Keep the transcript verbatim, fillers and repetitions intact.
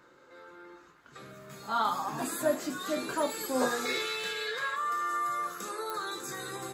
Oh, such a good couple.